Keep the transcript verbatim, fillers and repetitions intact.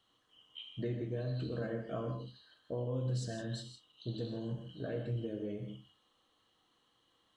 They began to ride out over the sands with the moon lighting their way.